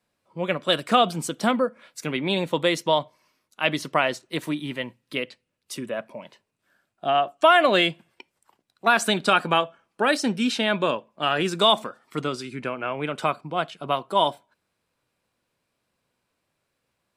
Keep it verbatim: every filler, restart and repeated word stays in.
We're going to play the Cubs in September. It's going to be meaningful baseball. I'd be surprised if we even get to that point. Uh, finally, last thing to talk about, Bryson DeChambeau. Uh, he's a golfer, for those of you who don't know. We don't talk much about golf.